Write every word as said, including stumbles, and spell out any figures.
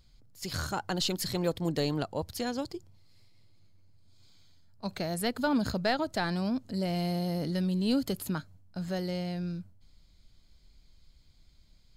צריכה, אנשים צריכים להיות מודעים לאופציה הזאת? אוקיי, אז זה כבר מחבר אותנו למיניות עצמה. אבל